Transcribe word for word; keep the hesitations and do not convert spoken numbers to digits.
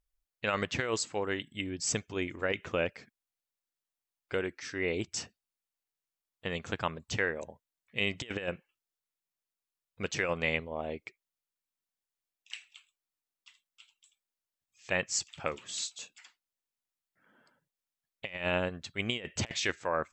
in our materials folder, you would simply right click, go to create, and then click on material. And you give it a material name like fence post. And we need a texture for our